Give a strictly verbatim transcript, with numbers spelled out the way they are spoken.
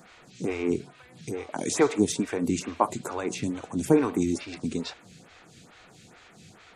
Uh, uh, Celtic F C Foundation bucket collection on the final day of the season against